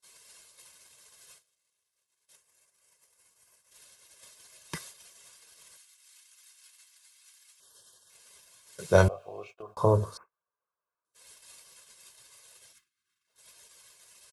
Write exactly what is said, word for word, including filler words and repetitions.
لا مفهوش دول خالص.